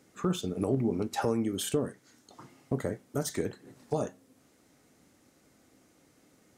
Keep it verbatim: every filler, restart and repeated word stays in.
person, an old woman, telling you a story. Okay, that's good. But